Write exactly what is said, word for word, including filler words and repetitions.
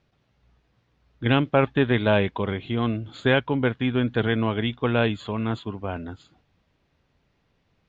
Gran parte de la ecorregión se ha convertido en terreno agrícola y zonas urbanas.